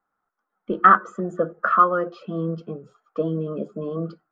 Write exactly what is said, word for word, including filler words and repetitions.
The absence of color change in staining is named